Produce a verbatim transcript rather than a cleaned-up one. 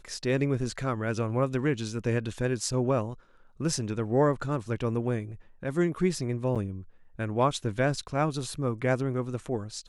standing with his comrades on one of the ridges that they had defended so well, listened to the roar of conflict on the wing, ever increasing in volume, and watched the vast clouds of smoke gathering over the forest.